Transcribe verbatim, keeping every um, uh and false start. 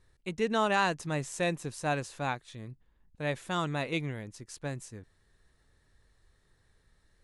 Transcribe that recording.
It did not add to my sense of satisfaction that I found my ignorance expensive.